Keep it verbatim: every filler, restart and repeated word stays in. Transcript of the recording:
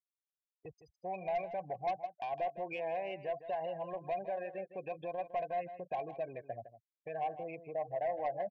इस फोन लाने का बहुत आदत हो गया है। ये जब चाहे हम लोग बंद कर देते हैं इसको, जब जरूरत पड़ता है इसको चालू कर लेते हैं। फिलहाल तो ये पूरा भरा हुआ है।